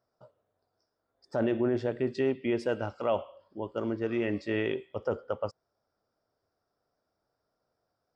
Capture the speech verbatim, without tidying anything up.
स्थानिक गुन्हे शाखेचे पी एस आय धाकराव व कर्मचारी यांचे पथक तपास